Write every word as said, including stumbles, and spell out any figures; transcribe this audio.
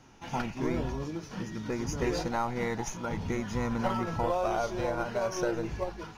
point three is the biggest station out here. This is like day gym and then we point five there, Honda seven.